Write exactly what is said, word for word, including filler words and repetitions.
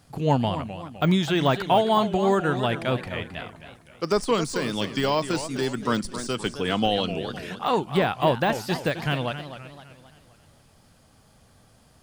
warm on them. I'm usually like all on board or like, okay, no. But that's what I'm saying. Like The Office and David Brent specifically, I'm all on board. Oh, yeah. Oh, that's just that kind of like...